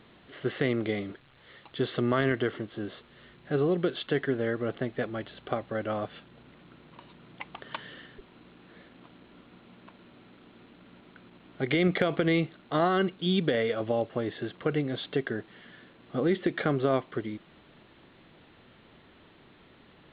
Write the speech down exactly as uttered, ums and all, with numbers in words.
It's the same game, just some minor differences. Has a little bit sticker there, but I think that might just pop right off. A game company on eBay, of all places, putting a sticker. Well, at least it comes off pretty